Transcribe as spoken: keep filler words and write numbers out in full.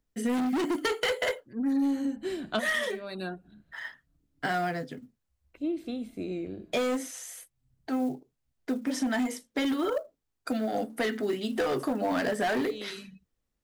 Sí. Ay, qué bueno. Ahora yo. Qué difícil. ¿Es tu, tu personaje es peludo? ¿Como felpudito? ¿Como abrazable? Sí.